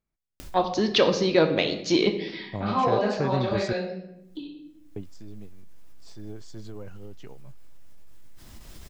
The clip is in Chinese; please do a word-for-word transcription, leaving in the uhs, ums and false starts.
哦，只是酒是一个媒介。然哦，确后我那时候确定不是就会跟以之名，食食之为喝酒吗？